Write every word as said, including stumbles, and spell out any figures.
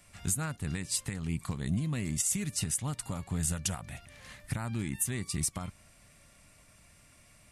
Znate već te likove, njima je i sirće slatko ako je za džabe. Kradu i cveće iz parka.